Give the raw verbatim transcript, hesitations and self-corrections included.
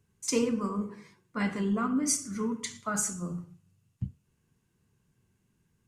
stable by the longest route possible.